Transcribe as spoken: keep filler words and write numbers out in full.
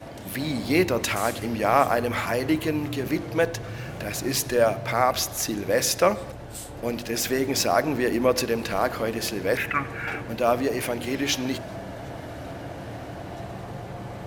wie jeder Tag im Jahr einem Heiligen gewidmet. Das ist der Papst Silvester. Und deswegen sagen wir immer zu dem Tag heute Silvester. Und da wir Evangelischen nicht